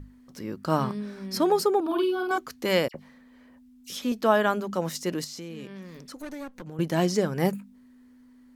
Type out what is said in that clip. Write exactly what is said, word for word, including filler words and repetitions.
というか、そもそも森がなくてヒートアイランド化もしてるし、そこでやっぱ森大事だよねっ